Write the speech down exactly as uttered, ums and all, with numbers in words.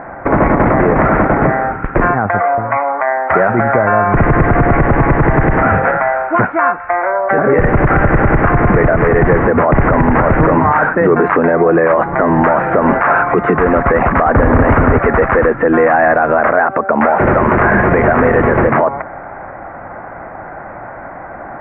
Yeah, yeah. Big guy, watch out! बेटा मेरे जैसे बहुत कम बहुत कम जो भी सुने बोले औसम मौसम कुछ दिनों से बादल नहीं दिखते फिर से ले आया रागा रैप का मौसम बेटा मेरे जैसे बहुत